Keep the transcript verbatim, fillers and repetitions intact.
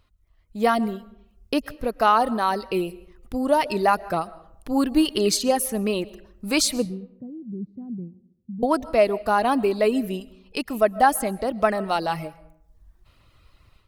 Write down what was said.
ਯਾਨੀ ਇੱਕ ਪ੍ਰਕਾਰ ਨਾਲ ਇਹ ਪੂਰਾ ਇਲਾਕਾ ਪੂਰਬੀ ਏਸ਼ੀਆ ਸਮੇਤ ਵਿਸ਼ਵ ਦੇ ਕਈ ਦੇਸ਼ਾਂ ਦੇ ਬੌਧ ਪੈਰੋਕਾਰਾਂ ਦੇ ਲਈ ਵੀ ਇੱਕ ਵੱਡਾ ਸੈਂਟਰ ਬਣਨ ਵਾਲਾ ਹੈ।